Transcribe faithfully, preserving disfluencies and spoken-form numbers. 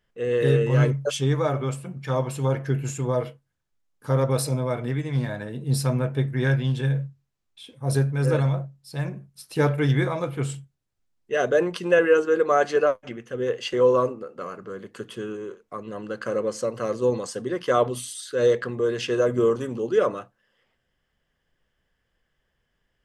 Ee, E, Yani bunun şeyi var dostum, kabusu var, kötüsü var, karabasanı var, ne bileyim yani. İnsanlar pek rüya deyince haz etmezler evet. ama sen tiyatro gibi anlatıyorsun. Ya benimkiler biraz böyle macera gibi. Tabii şey olan da var, böyle kötü anlamda karabasan tarzı olmasa bile kabusa yakın böyle şeyler gördüğüm de oluyor ama